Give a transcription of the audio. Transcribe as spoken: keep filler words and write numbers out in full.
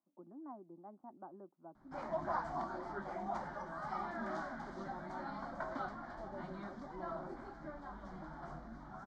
của nước này để ngăn chặn bạo lực và kích động.